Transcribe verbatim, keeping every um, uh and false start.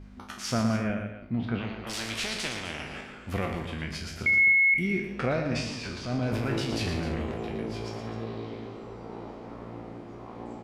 самое, ну скажем, замечательное в работе медсестры и крайность самая отвратительная в работе медсестры.